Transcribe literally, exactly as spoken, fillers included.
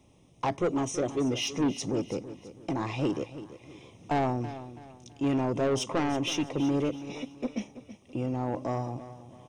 I put myself in the streets with it, and I hate it. Um, you know, those crimes she committed, you know, uh,